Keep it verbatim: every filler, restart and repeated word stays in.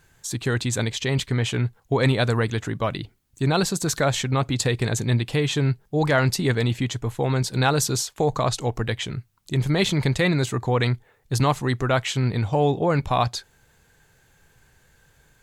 Securities and Exchange Commission, or any other regulatory body. The analysis discussed should not be taken as an indication or guarantee of any future performance, analysis, forecast, or prediction. The information contained in this recording is not for reproduction in whole or in part